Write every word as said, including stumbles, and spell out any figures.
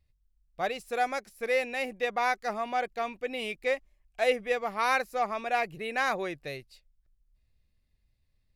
परिश्रमक श्रेय नहि देबाक हमर कम्पनीक एहि व्यवहारसँ हमरा घृणा होइत अछि।